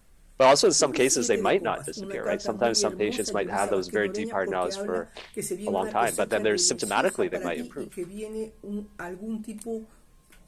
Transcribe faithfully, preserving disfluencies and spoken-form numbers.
But also in some cases, they might not disappear, right? Sometimes some patients might have those very deep hard no's for a long time, but then there's symptomatically they might improve.